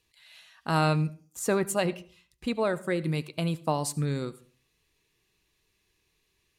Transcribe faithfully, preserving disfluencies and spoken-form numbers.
Um, so it's like people are afraid to make any false move.